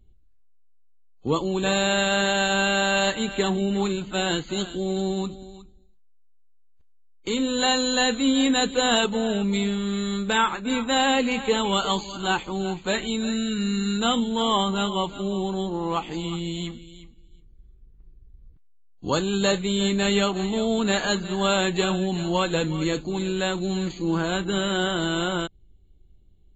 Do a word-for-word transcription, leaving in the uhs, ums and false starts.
وأولئك هم الفاسقون إلا الذين تابوا من بعد ذلك وأصلحوا فإن الله غفور رحيم والذين يرمون أزواجهم ولم يكن لهم شهداء